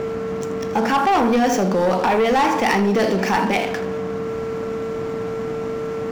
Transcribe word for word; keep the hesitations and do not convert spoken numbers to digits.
A couple of years ago, I realized that I needed to cut back.